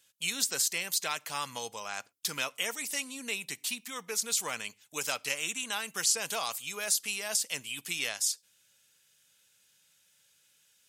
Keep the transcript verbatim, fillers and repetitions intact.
Use the Stamps dot com mobile app to mail everything you need to keep your business running with up to eighty-nine percent off U S P S and U P S.